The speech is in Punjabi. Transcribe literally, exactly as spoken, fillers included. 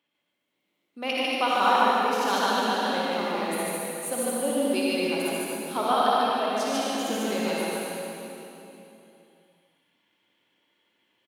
ਮੈਂ ਇੱਕ ਪਹਾੜ ਉੱਤੇ ਸ਼ਾਂਤੀ ਨਾਲ ਬੈਠਾ ਹੋਇਆ ਸੀ, ਸਮੁੰਦਰ ਨੂੰ ਵੇਖ ਰਿਹਾ ਸੀ, ਹਵਾ ਅਤੇ ਪੰਛੀਆਂ ਨੂੰ ਸੁਣ ਰਿਹਾ ਸੀ।